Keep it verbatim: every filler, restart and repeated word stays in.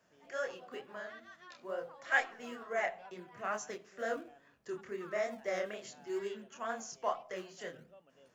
Legal equipment were tightly wrapped in plastic film to prevent damage during transportation.